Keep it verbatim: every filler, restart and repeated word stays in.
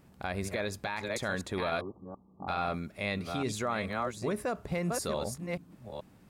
Uh, he's yeah. got his back turned to us, um, and he is drawing with a pencil